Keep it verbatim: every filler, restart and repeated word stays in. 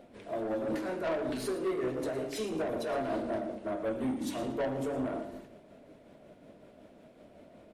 啊，我们看到以色列人在进到迦南那那个旅程当中呢，